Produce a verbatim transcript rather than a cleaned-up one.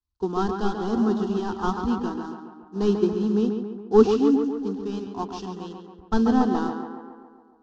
کمار کا غیر مجریہ آخری گانا نئی دہلی میں اوشین سنفین آکشن میں پندرہ لاکھ